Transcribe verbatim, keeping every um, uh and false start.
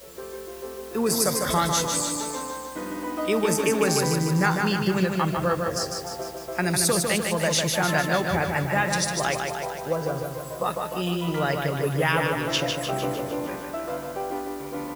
It was subconscious. It was, it was not me doing it on purpose. And I'm so thankful that she found that notepad, and that just like was a fucking like a reality check.